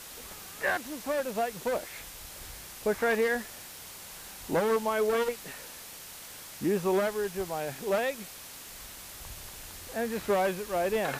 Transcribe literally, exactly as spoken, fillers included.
That's as hard as I can push. Push right here, lower my weight, use the leverage of my leg, and it just drives it right in.